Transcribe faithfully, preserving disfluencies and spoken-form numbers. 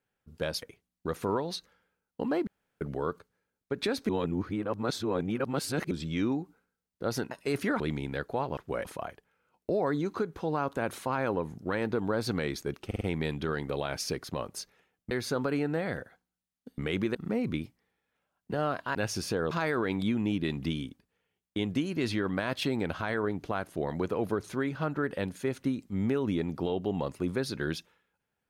Best referrals? Well, maybe it would work, but just because you doesn't, if you're really mean they're qualified. Or you could pull out that file of random resumes that came in during the last six months. There's somebody in there. Maybe that, maybe. No, not necessarily. Hiring, you need Indeed. Indeed is your matching and hiring platform with over three hundred fifty million global monthly visitors.